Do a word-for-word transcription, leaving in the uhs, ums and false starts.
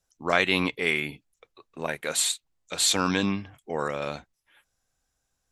writing a like a, a sermon or a